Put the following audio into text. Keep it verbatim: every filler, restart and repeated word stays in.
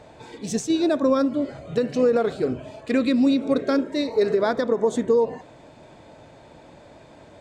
y se siguen aprobando dentro de la región. Creo que es muy importante el debate a propósito